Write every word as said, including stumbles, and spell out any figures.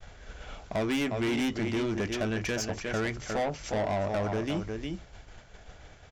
Are we ready to deal with the challenges of caring for for our elderly?